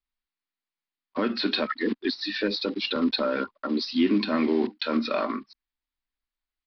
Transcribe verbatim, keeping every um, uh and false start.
Heutzutage ist sie fester Bestandteil eines jeden Tango-Tanzabends.